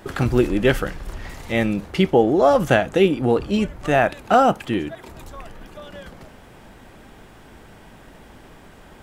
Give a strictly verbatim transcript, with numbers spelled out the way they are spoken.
completely different. And people love that. They will eat that up, dude.